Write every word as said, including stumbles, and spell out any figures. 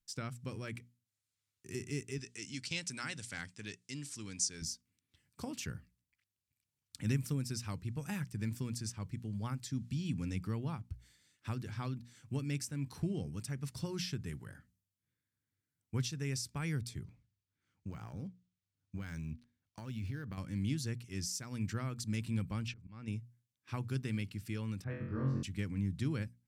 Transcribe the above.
stuff, but like it, it, it you can't deny the fact that it influences culture. It influences how people act. It influences how people want to be when they grow up. How how what makes them cool? What type of clothes should they wear? What should they aspire to? Well, when all you hear about in music is selling drugs, making a bunch of money, how good they make you feel, and the type of girls that you get when you do it,